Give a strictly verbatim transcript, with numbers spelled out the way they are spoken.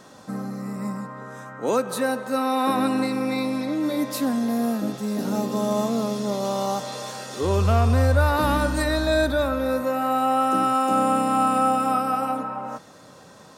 ओ जदां निमी निमी चलदी हवा रोला मेरा दिल रुलदा